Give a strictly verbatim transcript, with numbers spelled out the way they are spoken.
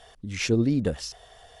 You shall lead us.